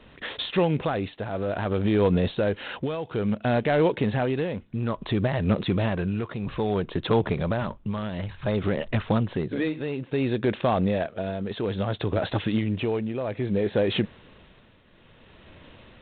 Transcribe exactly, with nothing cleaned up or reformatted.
strong place to have a have a view on this. So welcome, uh, Gary Watkins. How are you doing? Not too bad, not too bad, and looking forward to talking about my favourite F one season. These, these, these are good fun, yeah. Um, it's always nice to talk about stuff that you enjoy and you like, isn't it? So it should